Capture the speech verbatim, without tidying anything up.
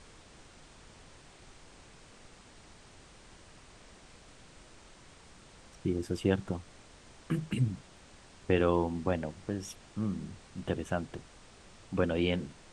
Sí, eso es cierto. Pero bueno, pues mm, interesante. Bueno, y en,